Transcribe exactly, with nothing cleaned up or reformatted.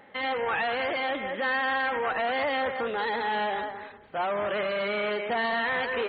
وعزة وعصمة ثورتك